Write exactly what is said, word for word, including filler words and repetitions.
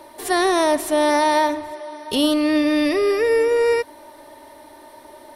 فافا إن